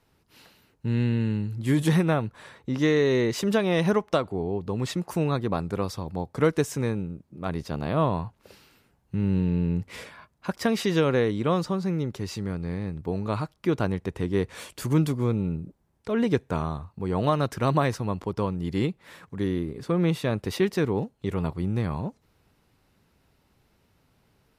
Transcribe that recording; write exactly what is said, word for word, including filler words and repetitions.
음, 유죄남. 이게 심장에 해롭다고 너무 심쿵하게 만들어서 뭐 그럴 때 쓰는 말이잖아요. 음, 학창시절에 이런 선생님 계시면은 뭔가 학교 다닐 때 되게 두근두근 떨리겠다. 뭐 영화나 드라마에서만 보던 일이 우리 소유민 씨한테 실제로 일어나고 있네요.